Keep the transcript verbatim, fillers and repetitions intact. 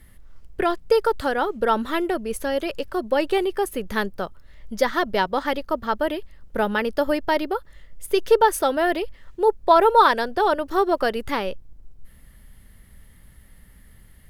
ପ୍ରତ୍ୟେକ ଥର ବ୍ରହ୍ମାଣ୍ଡ ବିଷୟରେ ଏକ ବୈଜ୍ଞାନିକ ସିଦ୍ଧାନ୍ତ, ଯାହା ବ୍ୟାବହାରିକ ଭାବରେ ପ୍ରମାଣିତ ହୋଇପାରିବ, ଶିଖିବା ସମୟରେ ମୁଁ ପରମ ଆନନ୍ଦ ଅନୁଭବ କରିଥାଏ।